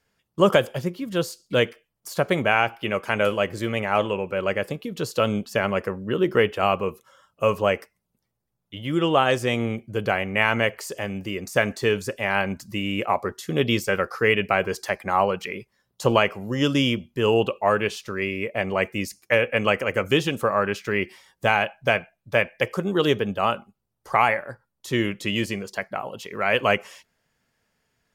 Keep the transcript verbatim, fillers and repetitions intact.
Look, I, I think you've just like stepping back, you know, kind of like zooming out a little bit. Like, I think you've just done, Sam, like a really great job of, of like utilizing the dynamics and the incentives and the opportunities that are created by this technology to like really build artistry and like these and like like a vision for artistry that that that that couldn't really have been done prior to to using this technology, right? Like